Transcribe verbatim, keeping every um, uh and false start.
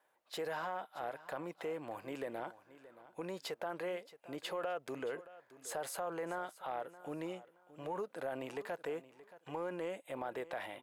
ᱪᱮᱨᱦᱟ ᱟᱨ ᱠᱟᱹᱢᱤᱛᱮ ᱢᱚᱦᱱᱤ ᱞᱮᱱᱟ᱾ ᱩᱱᱤ ᱪᱮᱛᱟᱱ ᱨᱮ ᱱᱤᱪᱷᱚᱲᱟ ᱫᱩᱞᱟᱹᱲ ᱥᱟᱨᱥᱟᱣ ᱞᱮᱱᱟ ᱟᱨ ᱩᱱᱤ ᱢᱩᱲᱩᱫ ᱨᱟᱹᱱᱤ ᱞᱮᱠᱟᱛᱮ ᱢᱟᱹᱱᱮ ᱮᱢᱟᱫᱮ ᱛᱟᱦᱮᱸ᱾